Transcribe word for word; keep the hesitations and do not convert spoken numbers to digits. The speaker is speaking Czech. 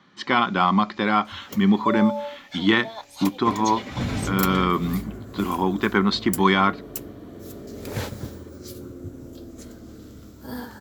dáma, která mimochodem je u toho, toho u té pevnosti Boyard